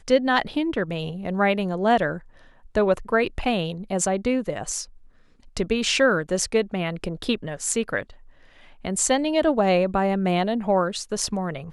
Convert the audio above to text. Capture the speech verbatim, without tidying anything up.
did not hinder me in writing a letter, though with great pain, as I do this. To be sure, this good man can keep no secret, and sending it away by a man and horse this morning.